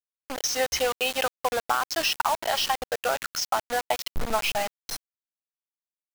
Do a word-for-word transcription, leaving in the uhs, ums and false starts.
ist diese Theorie jedoch problematisch, auch erscheint der Bedeutungswandel recht unwahrscheinlich.